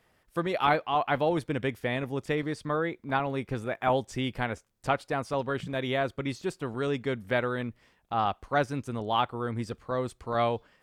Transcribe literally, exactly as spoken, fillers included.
For me, I, I've always been a big fan of Latavius Murray, not only because of the L T kind of touchdown celebration that he has, but he's just a really good veteran uh, presence in the locker room. He's a pro's pro.